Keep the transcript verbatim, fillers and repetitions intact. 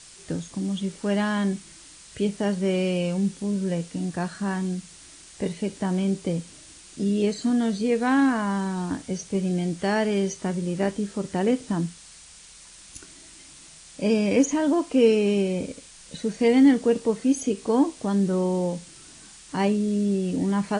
como si fueran piezas de un puzzle que encajan perfectamente, y eso nos lleva a experimentar estabilidad y fortaleza. Eh, es algo que sucede en el cuerpo físico cuando hay una falta